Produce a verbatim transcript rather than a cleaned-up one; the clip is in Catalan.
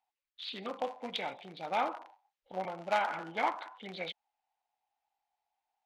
Si no pot pujar fins a dalt, romandrà al lloc fins a